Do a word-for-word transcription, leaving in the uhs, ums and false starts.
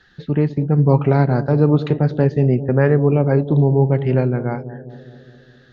सुरेश एकदम बौखला रहा था जब उसके पास पैसे नहीं थे। मैंने बोला भाई तू मोमो का ठेला लगा।